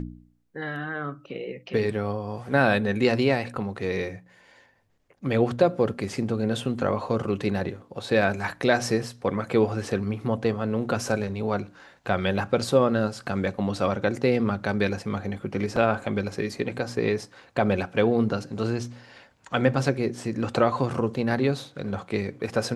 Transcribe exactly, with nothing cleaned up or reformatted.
Ah, ok, ok. Pero nada, en el día a día es como que me gusta porque siento que no es un trabajo rutinario. O sea, las clases, por más que vos des el mismo tema, nunca salen igual. Cambian las personas, cambia cómo se abarca el tema, cambian las imágenes que utilizás, cambian las ediciones que haces, cambian las preguntas. Entonces, a mí me pasa que si los trabajos rutinarios en los que estás en